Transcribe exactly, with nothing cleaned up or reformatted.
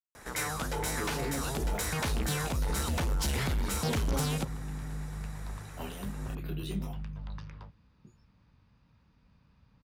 En lien avec le deuxième point.